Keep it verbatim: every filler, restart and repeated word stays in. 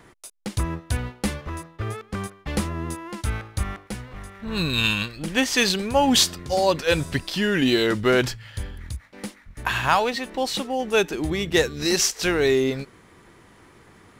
Hmm, this is most odd and peculiar, but how is it possible that we get this terrain